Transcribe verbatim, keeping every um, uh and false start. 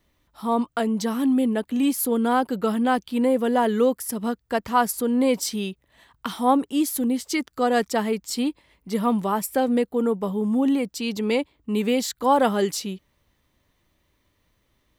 हम अनजानमे नकली सोनाक गहना कीनयवला लोकसभक कथा सुनने छी आ हम ई सुनिश्चित करय चाहैत छी जे हम वास्तवमे कोनो बहुमूल्य चीजमे निवेश कऽ रहल छी।